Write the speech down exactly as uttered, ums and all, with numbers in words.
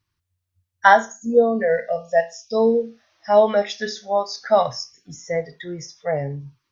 "Ask the owner of that stall how much the swords cost," he said to his friend.